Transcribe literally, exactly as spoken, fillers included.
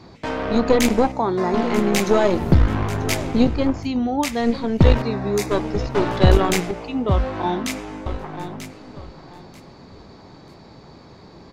You can book online and enjoy it. You can see more than one hundred reviews of this hotel on booking dot com.